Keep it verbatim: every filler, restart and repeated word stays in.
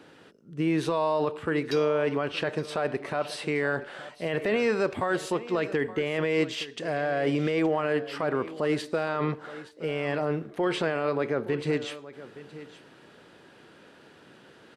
These all look pretty good. You want to check inside the cups here. And if any of the parts look like they're damaged, uh, you may want to try to replace them. And unfortunately, on like a vintage